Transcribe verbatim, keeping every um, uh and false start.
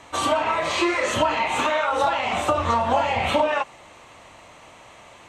Swag shit, swag, swag, swag, swag, swag.